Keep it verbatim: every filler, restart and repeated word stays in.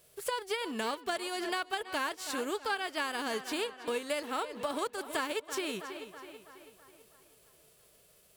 सब जे नव परियोजना पर काज शुरू करऽ जा रहल छी, ओइ लेल हम बहुत उत्साहित छी।